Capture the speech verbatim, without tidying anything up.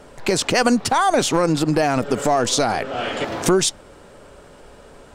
as Kevin Thomas runs them down at the far side. First